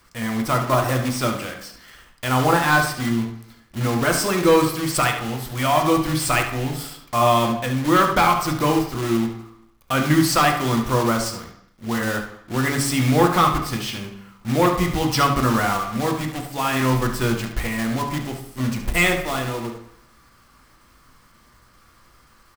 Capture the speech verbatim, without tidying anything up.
and we talk about heavy subjects. And I want to ask you, you know, wrestling goes through cycles. We all go through cycles, um, and we're about to go through a new cycle in pro wrestling where we're going to see more competition, more people jumping around, more people flying over to Japan, more people from Japan flying over.